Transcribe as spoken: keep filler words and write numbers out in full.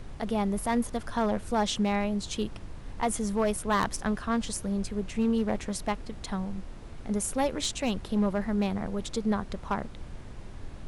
Again the sensitive color flushed Marion's cheek, as his voice lapsed unconsciously into a dreamy retrospective tone, and a slight restraint came over her manner which did not depart.